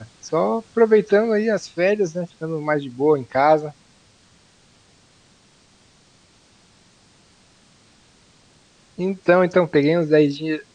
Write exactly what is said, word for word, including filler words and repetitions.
Só aproveitando aí as férias, né? Ficando mais de boa em casa. Então, então, peguei uns dez dias,